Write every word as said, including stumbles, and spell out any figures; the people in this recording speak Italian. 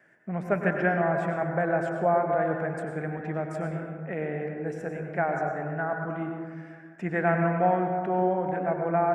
Nonostante Genoa sia una bella squadra, io penso che le motivazioni e l'essere in casa del Napoli tireranno molto della volata